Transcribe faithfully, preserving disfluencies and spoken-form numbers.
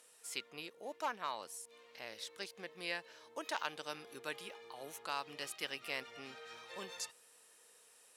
Sydney Opernhaus. Er spricht mit mir unter anderem über die Aufgaben des Dirigenten und